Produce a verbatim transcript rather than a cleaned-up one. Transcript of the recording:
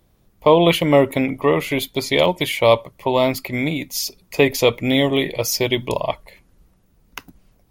Polish-American grocery specialty shop Polansky Meats takes up nearly a city block.